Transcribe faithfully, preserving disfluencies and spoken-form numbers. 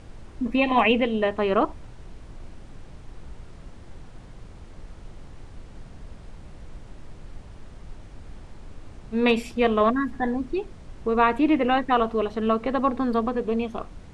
وفيها مواعيد الطيارات. ماشي يلا، وانا هستناكي وابعتيلي دلوقتي على طول، عشان لو كده برضو نظبط الدنيا سوا.